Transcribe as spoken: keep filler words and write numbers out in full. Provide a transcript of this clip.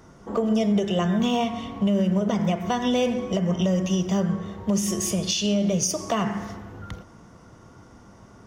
Công nhân được lắng nghe, nơi mỗi bản nhạc vang lên là một lời thì thầm, một sự sẻ chia đầy xúc cảm.